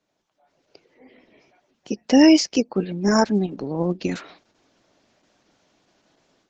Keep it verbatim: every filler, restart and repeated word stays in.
китайский кулинарный блогер